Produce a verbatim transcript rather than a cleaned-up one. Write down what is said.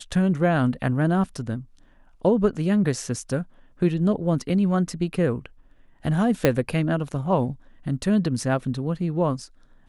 turned round and ran after them, all but the younger sister, who did not want anyone to be killed. And Highfeather came out of the hole and turned himself into what he was,